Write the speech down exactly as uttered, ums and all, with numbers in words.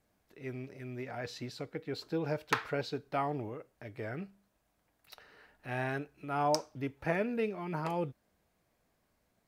in, in the I C socket, you still have to press it downward again. And now, depending on how